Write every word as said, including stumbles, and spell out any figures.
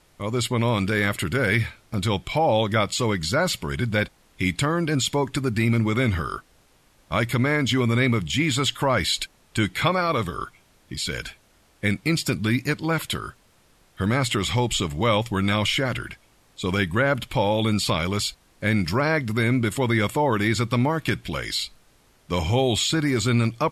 Well, this went on day after day, until Paul got so exasperated that he turned and spoke to the demon within her. "I command you in the name of Jesus Christ to come out of her," he said, and instantly it left her. Her master's hopes of wealth were now shattered, so they grabbed Paul and Silas and dragged them before the authorities at the marketplace. The whole city is in an uproar